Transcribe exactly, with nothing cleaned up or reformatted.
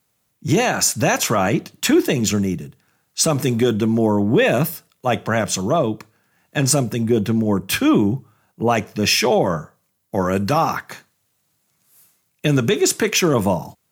Yes, that's right. Two things are needed. Something good to moor with, like perhaps a rope, and something good to moor to, like the shore or a dock. In the biggest picture of all,